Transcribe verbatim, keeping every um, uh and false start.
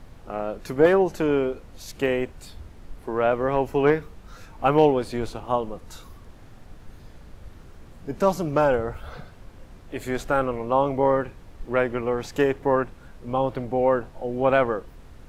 Uh, to be able to skate forever, hopefully, I'm always use a helmet. It doesn't matter if you stand on a longboard, regular skateboard, mountain board, or whatever.